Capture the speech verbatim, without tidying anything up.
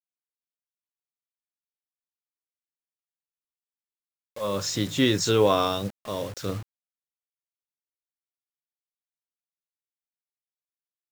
呃，喜剧之王，哦，这